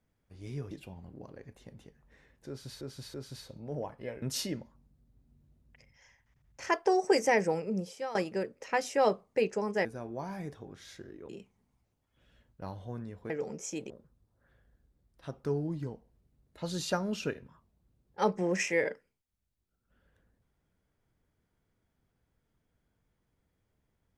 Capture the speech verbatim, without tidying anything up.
也有装的，我勒个天天，这是这是这是什么玩意儿？人气吗？它都会在容，你需要一个，它需要被装在在外头使用，然后你会容器里，它都有。它是香水吗？啊，不是。